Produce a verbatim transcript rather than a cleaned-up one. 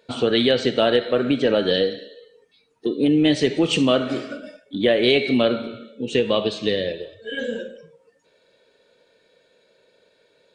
सुरैया सितारे पर भी चला जाए तो इनमें से कुछ मर्द या एक मर्द उसे वापस ले आएगा।